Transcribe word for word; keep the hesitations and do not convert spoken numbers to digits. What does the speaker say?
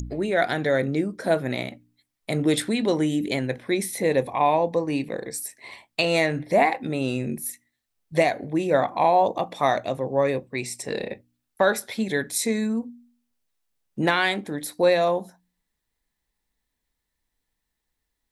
we are under a new covenant in which we believe in the priesthood of all believers. And that means that we are all a part of a royal priesthood. First Peter two, nine through twelve.